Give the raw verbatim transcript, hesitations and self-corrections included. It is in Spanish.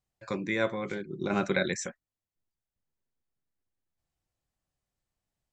escondida por el- la naturaleza.